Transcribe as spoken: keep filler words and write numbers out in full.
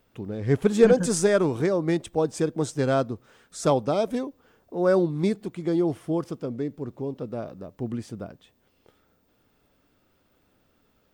Né? Refrigerante zero realmente pode ser considerado saudável ou é um mito que ganhou força também por conta da, da publicidade?